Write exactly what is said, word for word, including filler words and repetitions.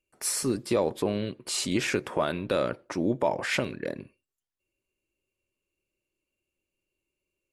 次教宗骑士团的主保圣人。